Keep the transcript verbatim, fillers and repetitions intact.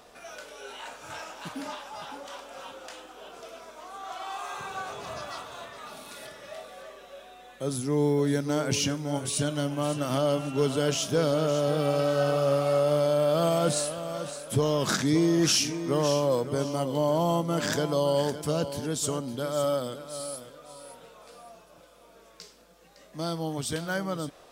از روی نعش محسن من هم گذشته است تا خویش را به مقام خلافت رسانده است. من امام حسین نیومدم